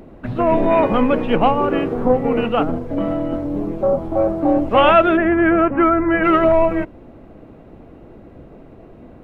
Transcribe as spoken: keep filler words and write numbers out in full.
So warm, but your heart is cold as ice. I believe you're doing me wrong.